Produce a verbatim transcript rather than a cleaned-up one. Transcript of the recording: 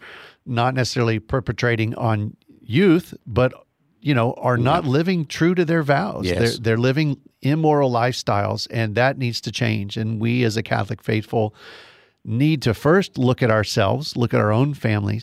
not necessarily perpetrating on youth, but, you know, are not living true to their vows. Yes. They're, they're living immoral lifestyles, and that needs to change. And we as a Catholic faithful need to first look at ourselves, look at our own families,